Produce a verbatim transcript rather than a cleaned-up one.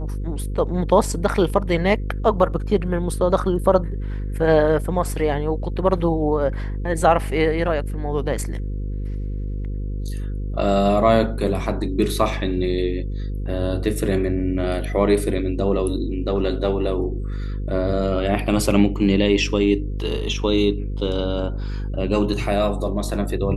مست- متوسط دخل الفرد هناك اكبر بكتير من مستوى دخل الفرد في في مصر يعني. وكنت برضو عايز اعرف ايه إيه رأيك في الموضوع ده يا اسلام؟ آه، رأيك لحد كبير صح إن آه، تفرق من آه، الحوار يفرق من دولة من دولة لدولة و آه، يعني إحنا مثلا ممكن نلاقي شوية آه، شوية آه، آه، جودة حياة أفضل مثلا في دول